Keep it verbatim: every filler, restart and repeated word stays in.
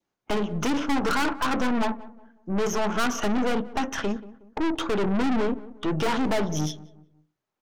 Elle défendra ardemment, mais en vain sa nouvelle patrie contre les menées de Garibaldi.